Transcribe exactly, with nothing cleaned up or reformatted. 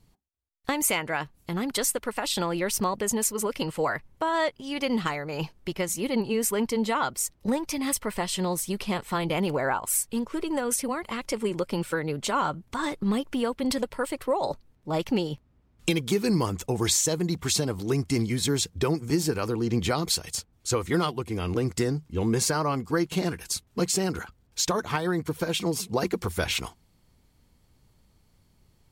I'm Sandra, and I'm just the professional your small business was looking for. But you didn't hire me because you didn't use LinkedIn Jobs. LinkedIn has professionals you can't find anywhere else, including those who aren't actively looking for a new job, but might be open to the perfect role, like me. In a given month, over seventy percent of LinkedIn users don't visit other leading job sites. So if you're not looking on LinkedIn, you'll miss out on great candidates, like Sandra. Start hiring professionals like a professional.